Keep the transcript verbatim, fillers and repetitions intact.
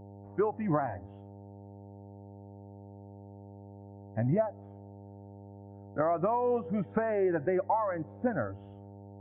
filthy rags. And yet, there are those who say that they aren't sinners,